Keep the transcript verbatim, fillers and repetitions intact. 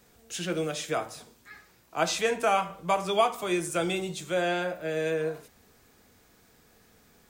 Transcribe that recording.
przyszedł na świat. A święta bardzo łatwo jest zamienić we,